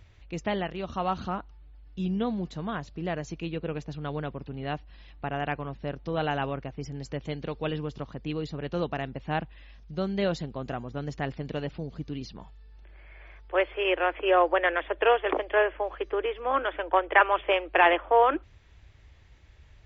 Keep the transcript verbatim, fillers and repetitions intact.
que está en la Rioja Baja y no mucho más, Pilar, así que yo creo que esta es una buena oportunidad para dar a conocer toda la labor que hacéis en este centro, cuál es vuestro objetivo y sobre todo, para empezar, ¿dónde os encontramos? ¿Dónde está el Centro de Fungiturismo? Pues sí, Rocío, bueno, nosotros, el Centro de Fungiturismo, nos encontramos en Pradejón,